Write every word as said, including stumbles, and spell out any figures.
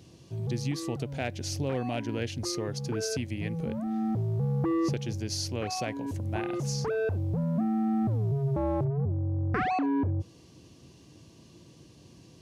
it is useful to patch a slower modulation source to the C V input, such as this slow cycle for maths.